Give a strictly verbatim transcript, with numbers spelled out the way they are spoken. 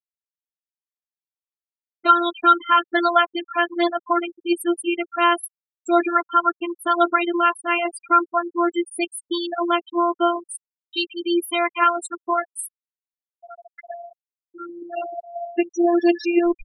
Donald Trump has been elected president according to the Associated Press. Georgia Republicans celebrated last night as Trump won Georgia's sixteen electoral votes. G P D's Sarah Callis reports. The Georgia G O P